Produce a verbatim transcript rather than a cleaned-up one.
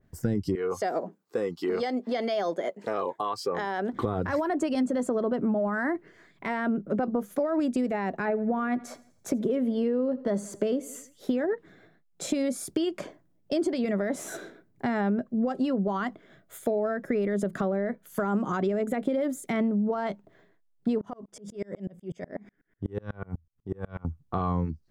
Thank you. So thank you. You, you nailed it. Oh, awesome. Um, Glad. I want to dig into this a little bit more. Um, but before we do that, I want to give you the space here to speak into the universe um, what you want for creators of color from audio executives and what you hope to hear in the future. Yeah, yeah. Um,